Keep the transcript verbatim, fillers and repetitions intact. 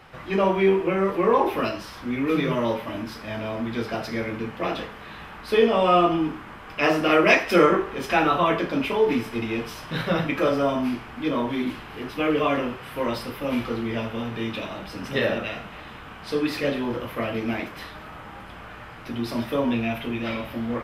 You know, we, we're, we're all friends. We really are all friends, and um, we just got together and did the project. So, you know, um, as a director, it's kind of hard to control these idiots because, um, you know, we it's very hard for us to film because we have uh, day jobs and stuff yeah. like that. So we scheduled a Friday night to do some filming after we got off from work.